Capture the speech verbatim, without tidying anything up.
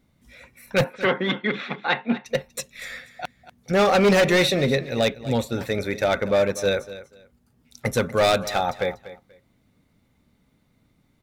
That's where you find it. No, I mean, hydration, to get like most of the things we talk about, it's a it's a broad topic.